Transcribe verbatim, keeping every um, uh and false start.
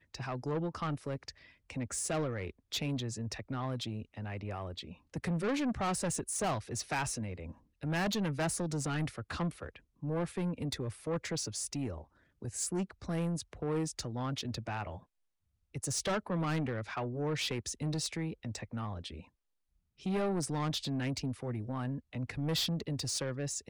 to how global conflict can accelerate changes in technology and ideology. The conversion process itself is fascinating. Imagine a vessel designed for comfort, morphing into a fortress of steel, with sleek planes poised to launch into battle. It's a stark reminder of how war shapes industry and technology. H E O was launched in nineteen forty-one and commissioned into service in